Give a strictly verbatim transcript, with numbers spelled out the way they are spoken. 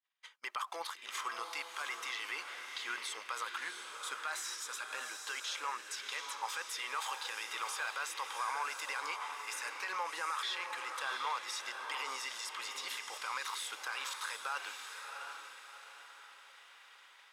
Mais par contre, il faut le noter, pas les T G V, qui eux ne sont pas inclus. Ce pass, ça s'appelle le Deutschland Ticket. En fait, c'est une offre qui avait été lancée à la base temporairement l'été dernier, et ça a tellement bien marché que l'État allemand a décidé de pérenniser le dispositif, et pour permettre ce tarif très bas de